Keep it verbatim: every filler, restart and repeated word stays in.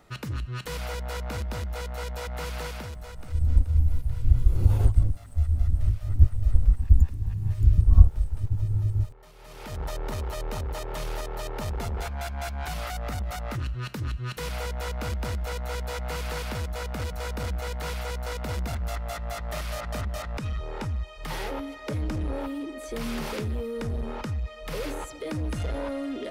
I've been waiting for you. It's been so long.